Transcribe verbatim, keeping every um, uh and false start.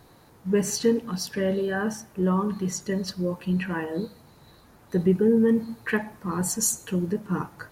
Western Australia's long-distance walking trail, the Bibbulmun Trek passes through the park.